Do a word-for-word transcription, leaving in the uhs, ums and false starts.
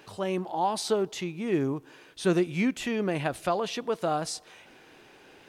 claim also to you, so that you too may have fellowship with us.